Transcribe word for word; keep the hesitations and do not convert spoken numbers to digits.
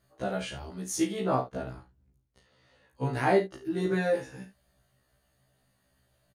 Show mit Sigi Natterer. Und heute, liebe